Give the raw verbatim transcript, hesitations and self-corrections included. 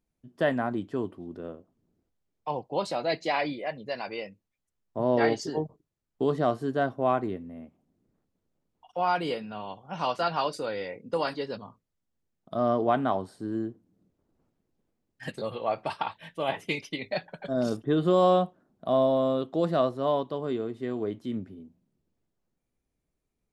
在哪里就读的？哦，国小在嘉义，那、你在哪边？哦，嘉义市。我国国小是在花莲呢。花莲哦，那好山好水耶，你都玩些什么？呃，玩老师。怎么玩吧？说来听听。呃，比如说，呃，国小的时候都会有一些违禁品。